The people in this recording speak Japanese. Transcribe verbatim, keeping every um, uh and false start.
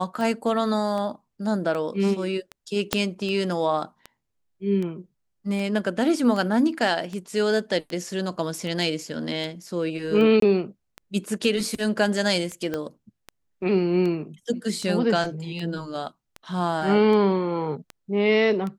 若い頃の、なんだろう、うん、そういう経験っていうのは、うん。ね、なんか誰しもが何か必要だったりするのかもしれないですよね。そうういうん、見つける瞬間じゃないですけど、うん、うん。気づくそうです瞬間っていうね。のが。うはい。ん。ねえ、な